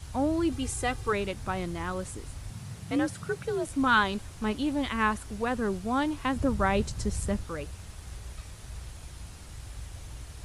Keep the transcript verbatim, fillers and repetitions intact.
only be separated by analysis, and a scrupulous mind might even ask whether one has the right to separate.